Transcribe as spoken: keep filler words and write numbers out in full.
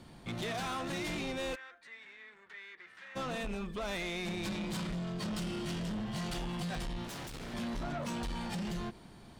Yeah, I'll leave it up to you, baby. Fill in the blank.